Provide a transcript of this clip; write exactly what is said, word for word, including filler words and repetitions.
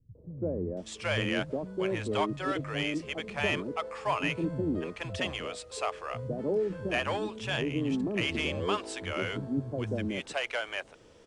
Australia, when his doctor agrees, he became a chronic and continuous sufferer. That all changed eighteen months ago with the Buteyko method.